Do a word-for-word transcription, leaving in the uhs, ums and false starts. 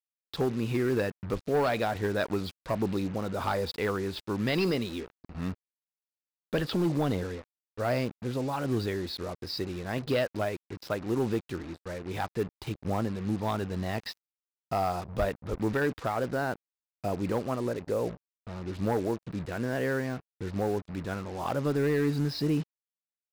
told me here that before I got here, that was probably one of the highest areas for many, many years. Mm-hmm. But it's only one area, right? There's a lot of those areas throughout the city, and I get like, it's like little victories, right? We have to take one and then move on to the next. Uh, but, but we're very proud of that. Uh, we don't want to let it go. Uh, there's more work to be done in that area. There's more work to be done in a lot of other areas in the city.